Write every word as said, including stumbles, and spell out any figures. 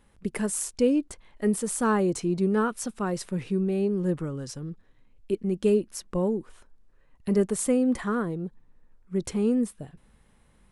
Because state and society do not suffice for humane liberalism, it negates both, and at the same time retains them.